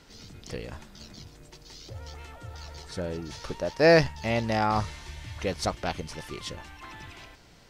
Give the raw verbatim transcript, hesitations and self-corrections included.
So yeah. So put that there, and now get sucked back into the future.